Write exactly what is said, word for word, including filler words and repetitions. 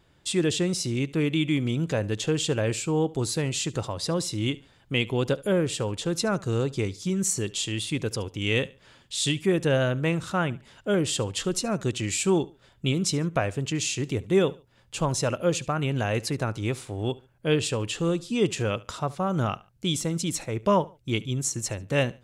续了升息，对利率敏感的车市来说不算是个好消息。美国的二手车价格也因此持续的走跌。十月的 Manheim 二手车价格指数年减 百分之十点六， 创下了二十八年来最大跌幅。二手车业者 Carvana 第三季财报也因此惨淡，